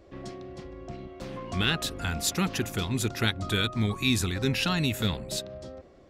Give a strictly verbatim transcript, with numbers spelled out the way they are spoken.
Matte and structured films attract dirt more easily than shiny films.